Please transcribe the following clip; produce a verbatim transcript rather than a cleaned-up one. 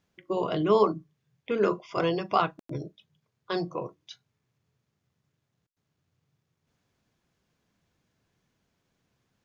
go alone to look for an apartment, unquote.